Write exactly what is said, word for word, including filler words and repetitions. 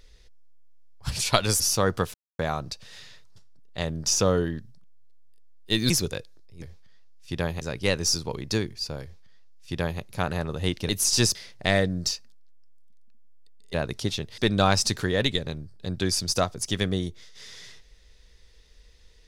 That is so profound. And so it is with it. If you don't, it's like, yeah, this is what we do. So if you don't, can't handle the heat, it's just, and yeah, the kitchen. It's been nice to create again and, and do some stuff. It's given me